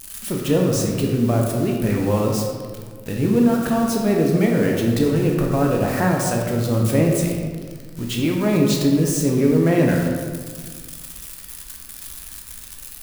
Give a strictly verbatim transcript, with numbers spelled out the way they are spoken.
proof of jealousy given by Felipe was that he would not consummate his marriage until he had provided a house after his own fancy, which he arranged in this singular manner.